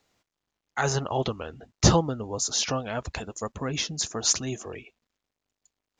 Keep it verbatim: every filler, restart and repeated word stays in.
As an alderman, Tillman was a strong advocate of reparations for slavery.